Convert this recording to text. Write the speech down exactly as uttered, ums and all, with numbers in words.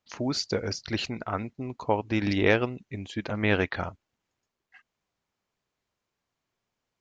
Fuß der östlichen Anden-Kordilleren in Südamerika.